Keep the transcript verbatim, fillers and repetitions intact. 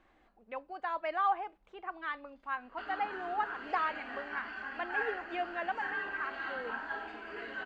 เดี๋ยวกูจะเอาไปเล่าให้ที่ทำงานมึงฟังเขาจะได้รู้ว่าสันดานอย่างมึงอ่ะมันไม่ยืมเงินแล้วมันไม่มีทางคืน